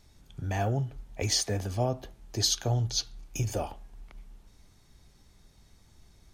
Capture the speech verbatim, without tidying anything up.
mewn eisteddfod disgownt iddo.